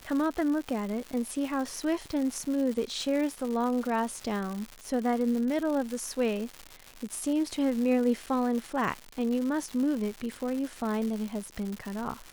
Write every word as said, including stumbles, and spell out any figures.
Come up and look at it and see how swift and smooth it shears the long grass down, so that in the middle of the swathe it seems to have merely fallen flat, and you must move it before you find that it has been cut off.